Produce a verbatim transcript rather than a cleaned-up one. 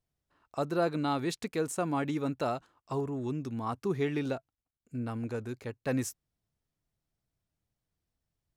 ಅದ್ರಾಗ್ ನಾವೆಷ್ಟ್ ಕೆಲ್ಸಾ ಮಾಡೀವಂತ ಅವ್ರು ಒಂದ್ ಮಾತೂ ಹೇಳ್ಲಿಲ್ಲ, ನಮ್ಗದ್ ಕೆಟ್ಟನಿಸ್ತು.